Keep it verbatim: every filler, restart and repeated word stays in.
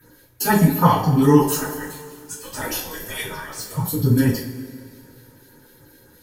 Taking part in the road traffic is potentially dangerous and also donating.